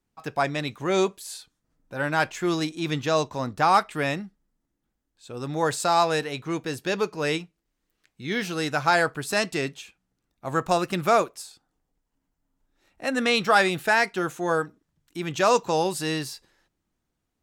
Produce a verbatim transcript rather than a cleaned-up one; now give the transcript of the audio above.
by many groups that are not truly evangelical in doctrine. So the more solid a group is biblically, usually the higher percentage of Republican votes. And the main driving factor for evangelicals is